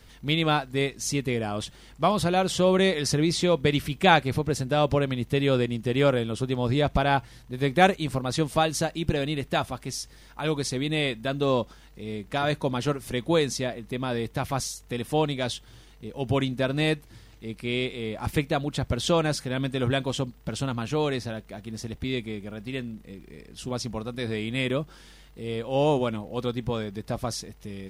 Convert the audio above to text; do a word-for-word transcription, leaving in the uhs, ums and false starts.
mínima de siete grados. Vamos a hablar sobre el servicio Verificá, que fue presentado por el Ministerio del Interior en los últimos días para detectar información falsa y prevenir estafas, que es algo que se viene dando eh, cada vez con mayor frecuencia, el tema de estafas telefónicas eh, o por internet, eh, que eh, afecta a muchas personas. Generalmente los blancos son personas mayores a, a quienes se les pide que, que retiren eh, sumas importantes de dinero. Eh, o bueno, otro tipo de, de estafas este,